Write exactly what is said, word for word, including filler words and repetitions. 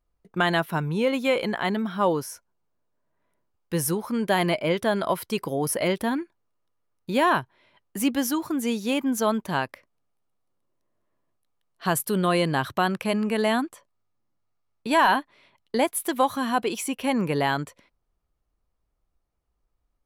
mit meiner Familie in einem Haus. Besuchen deine Eltern oft die Großeltern? Ja, sie besuchen sie jeden Sonntag. Hast du neue Nachbarn kennengelernt? Ja, letzte Woche habe ich sie kennengelernt.